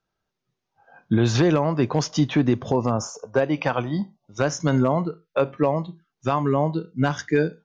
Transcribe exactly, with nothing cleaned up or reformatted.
Le Svealand est constitué des provinces Dalecarlie, Västmanland, Uppland, Värmland, Närke,